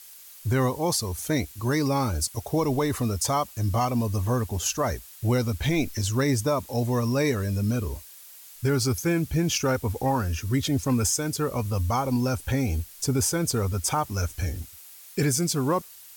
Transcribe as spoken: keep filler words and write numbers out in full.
There are also faint gray lines a quarter away from the top and bottom of the vertical stripe, where the paint is raised up over a layer in the middle. There is a thin pinstripe of orange reaching from the center of the bottom left pane to the center of the top left pane. It is interrupted